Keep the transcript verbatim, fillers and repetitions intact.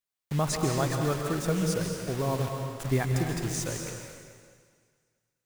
The muscular likes to work for its own sake, or rather, for the activity's sake.